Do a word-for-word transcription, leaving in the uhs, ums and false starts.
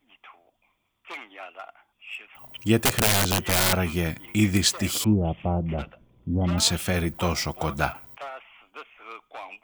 Γιατί χρειάζεται άραγε η δυστυχία πάντα για να σε φέρει τόσο κοντά?